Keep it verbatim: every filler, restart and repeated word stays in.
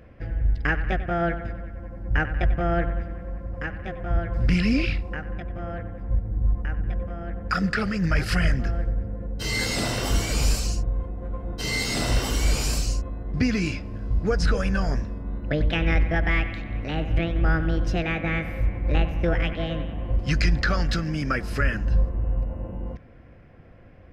Octopod, octopod, octopod. Billy? Octopod, octopod. I'm coming, my friend. Billy, what's going on? We cannot go back. Let's drink more micheladas. Let's do again. You can count on me, my friend.